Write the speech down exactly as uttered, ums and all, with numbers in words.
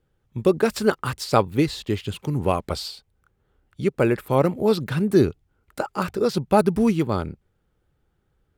بہٕ گژھہٕ نہٕ اتھ سب وے سٹیشنس کن واپس۔ یہ پلیٹ فارم اوس گندٕ تہٕ اتھ ٲس بدبو یوان۔